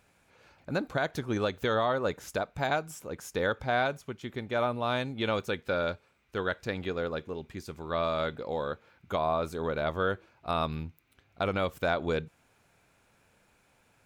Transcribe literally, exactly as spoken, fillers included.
And then practically, like, there are, like, step pads, like stair pads, which you can get online. You know, it's like the the rectangular, like, little piece of rug or gauze or whatever. Um, I don't know if that would